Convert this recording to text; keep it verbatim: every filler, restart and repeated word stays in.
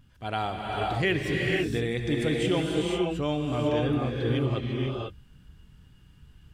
Para protegerse de esta infección son mantener los antivirus activos.